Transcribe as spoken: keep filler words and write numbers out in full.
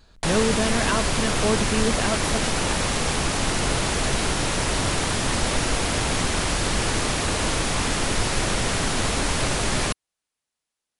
No diner out can afford to be without such a cat.